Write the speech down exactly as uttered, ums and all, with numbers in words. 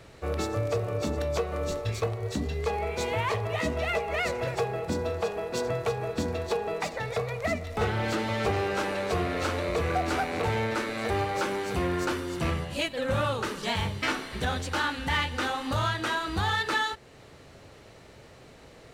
Don't you come back no more, no more, no.